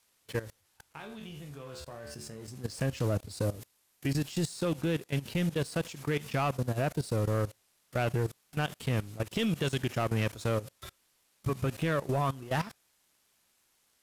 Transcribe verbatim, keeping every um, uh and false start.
I would even go as far as to say it's an essential episode because it's just so good, and Kim does such a great job in that episode, or rather, not Kim. Like Kim does a good job in the episode, but but Garrett Wang, the actor,